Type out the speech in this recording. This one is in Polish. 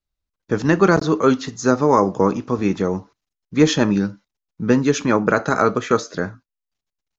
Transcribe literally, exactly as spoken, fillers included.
"Pewnego razu ojciec zawołał go i powiedział: „Wiesz, Emil, będziesz miał brata albo siostrę."